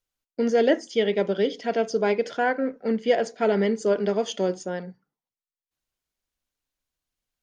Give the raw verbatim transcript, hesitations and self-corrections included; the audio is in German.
Unser letztjähriger Bericht hat dazu beigetragen, und wir als Parlament sollten darauf stolz sein.